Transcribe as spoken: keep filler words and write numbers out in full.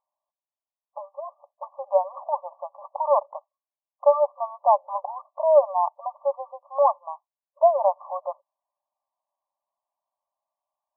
Здесь у себя не хуже всяких курортов. Конечно, не так благоустроено, но все же жить можно, да и расходов.